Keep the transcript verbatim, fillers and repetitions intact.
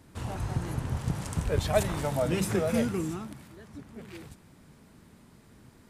Entscheide ich nochmal. Nächste Kühlung, ne?